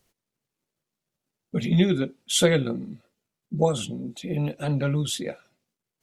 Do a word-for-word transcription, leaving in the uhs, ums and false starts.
But he knew that Salem wasn't in Andalusia.